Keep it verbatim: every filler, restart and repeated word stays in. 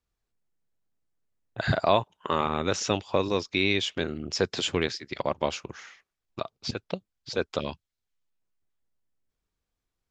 اه آه، لسه مخلص جيش من ست شهور يا سيدي او اربع شهور. لا ستة ستة اه.